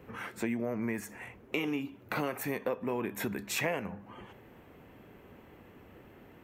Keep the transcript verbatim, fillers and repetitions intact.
so you won't miss any content uploaded to the channel.